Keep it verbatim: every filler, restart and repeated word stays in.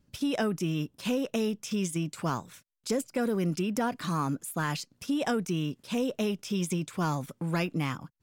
P O D K A T Z twelve. Just go to Indeed.com slash P O D K A T Z twelve right now